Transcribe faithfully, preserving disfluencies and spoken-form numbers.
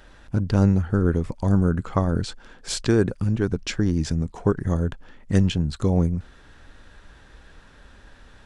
A dun herd of armored cars stood under the trees in the courtyard, engines going.